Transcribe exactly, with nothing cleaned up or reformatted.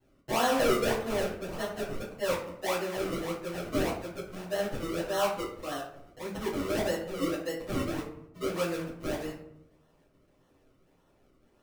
While they recognize protective support before the release of the force of the convention without this plan, or to the limit to the victim, the women's body.